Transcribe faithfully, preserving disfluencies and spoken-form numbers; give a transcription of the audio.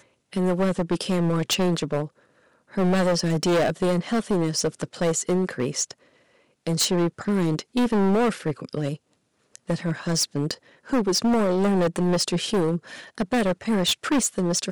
and the weather became more changeable, her mother's idea of the unhealthiness of the place increased, and she repined even more frequently that her husband, who was more learned than Mister Hume, a better parish priest than Mister